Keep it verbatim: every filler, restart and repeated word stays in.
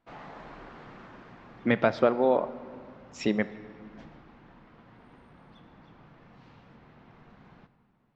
Me pasó algo, sí, me,